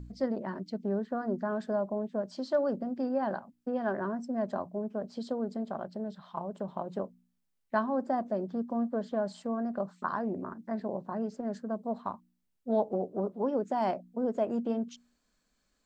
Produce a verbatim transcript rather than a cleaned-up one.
这里啊，就比如说你刚刚说到工作，其实我已经毕业了，毕业了，然后现在找工作，其实我已经找了真的是好久好久。然后在本地工作是要说那个法语嘛，但是我法语现在说的不好。我我我我有在，我有在一边